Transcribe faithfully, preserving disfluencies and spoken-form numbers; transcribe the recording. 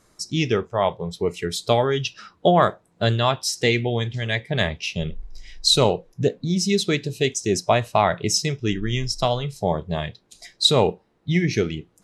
either problems with your storage or a not stable internet connection. So the easiest way to fix this by far is simply reinstalling Fortnite. So usually